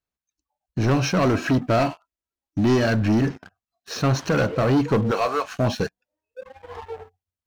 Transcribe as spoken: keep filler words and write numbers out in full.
Jean-Charles Flipart, né à Abbeville, s'installe à Paris comme graveur français.